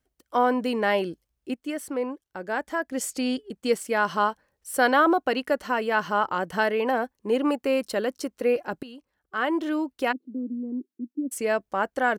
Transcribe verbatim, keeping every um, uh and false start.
on the नाइल् इत्यस्मिन् Agatha Christie इत्यस्याः सनामपरिकथायाः आधारेण निर्मिते चलच्चित्रे अपि आण्ड्रू क्याचडोरियन् इत्यस्य पात्रार्थं